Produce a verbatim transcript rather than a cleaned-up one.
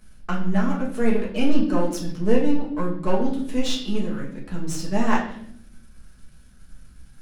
I'm not afraid of any goldsmith living or goldfish either, if it comes to that.